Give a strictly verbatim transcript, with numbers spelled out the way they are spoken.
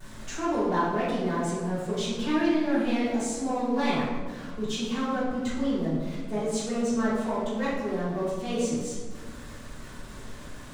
trouble about recognizing her, for she carried in her hand a small lamp, which she held up between them, that its rays might fall directly on both faces.